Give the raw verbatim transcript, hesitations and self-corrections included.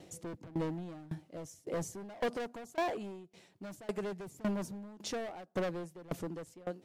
esta pandemia. Es, es una otra cosa y nos agradecemos mucho a través de la Fundación